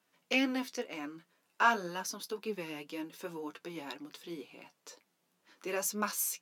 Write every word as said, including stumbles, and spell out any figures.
En efter en, alla som stod i vägen för vårt begär mot frihet. Deras masker